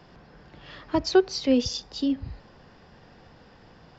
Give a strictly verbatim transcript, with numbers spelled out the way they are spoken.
отсутствие сети